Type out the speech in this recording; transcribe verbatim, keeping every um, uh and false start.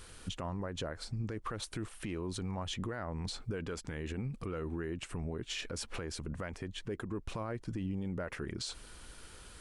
On by Jackson, they pressed through fields and marshy grounds, their destination a low ridge from which, as a place of advantage, they could reply to the Union batteries.